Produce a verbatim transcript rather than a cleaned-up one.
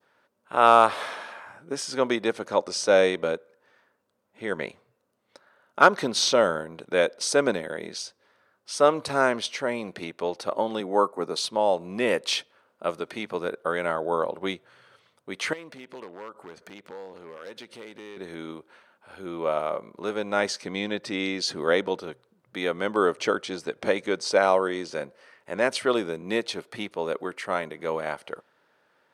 Uh, this is going to be difficult to say, but hear me. I'm concerned that seminaries sometimes train people to only work with a small niche of the people that are in our world. We we train people to work with people who are educated, who who um, live in nice communities, who are able to be a member of churches that pay good salaries, and, and that's really the niche of people that we're trying to go after.